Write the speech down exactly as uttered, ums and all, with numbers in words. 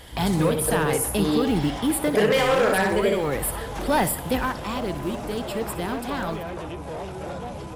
and north sides, including the eastern and west corridors. Plus, there are added weekday trips downtown